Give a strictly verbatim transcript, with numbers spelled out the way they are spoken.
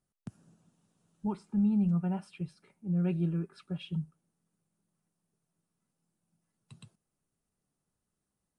What's the meaning of an asterisk in a regular expression?